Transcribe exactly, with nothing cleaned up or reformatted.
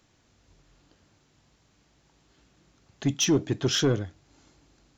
ты че петушара